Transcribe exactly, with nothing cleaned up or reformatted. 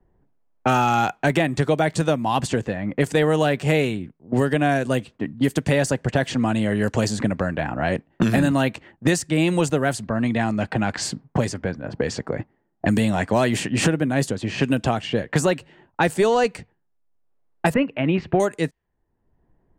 uh, again, to go back to the mobster thing, if they were like, hey, we're going to like, you have to pay us like protection money or your place is going to burn down. Right. Mm-hmm. And then like this game was the refs burning down the Canucks place of business basically. And being like, well, you should, you should have been nice to us. You shouldn't have talked shit. Cause like, I feel like, I think any sport, it's,